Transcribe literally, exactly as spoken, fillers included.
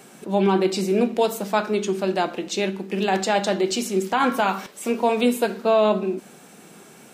vom lua decizii. Nu pot să fac niciun fel de aprecieri cu privire la ceea ce a decis instanța. Sunt convinsă că